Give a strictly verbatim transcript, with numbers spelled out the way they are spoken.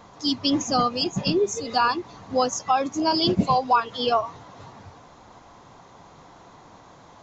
Peacekeeping service in Sudan was originally for one year.